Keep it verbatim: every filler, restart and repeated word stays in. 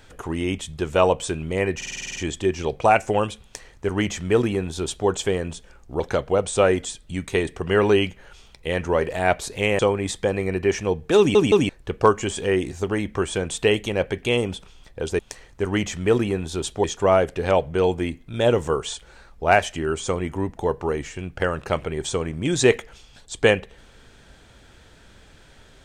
creates, develops, and manages digital platforms that reach millions of sports fans, World Cup websites, U K's Premier League, Android apps, and Sony spending an additional billion to purchase a three percent stake in Epic Games as they that reach millions of sports strive to help build the metaverse. Last year, Sony Group Corporation, parent company of Sony Music, spent